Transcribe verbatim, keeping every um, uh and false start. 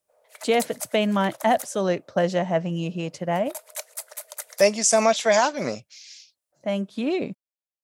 Jeff, it's been my absolute pleasure having you here today. Thank you so much for having me. Thank you.